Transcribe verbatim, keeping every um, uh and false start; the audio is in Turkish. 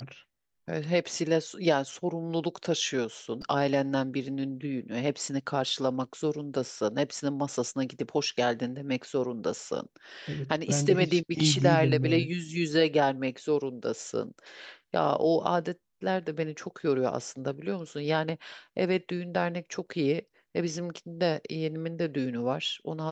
Evet, hepsiyle yani sorumluluk taşıyorsun. Ailenden birinin düğünü, hepsini karşılamak zorundasın. Hepsinin masasına gidip hoş geldin demek zorundasın. Evet, Hani ben de istemediğin hiç bir iyi değilim kişilerle bile böyle. yüz yüze gelmek zorundasın. Ya o adetler de beni çok yoruyor aslında, biliyor musun? Yani evet, düğün dernek çok iyi. E bizimkinde yeğenimin de düğünü var. Onu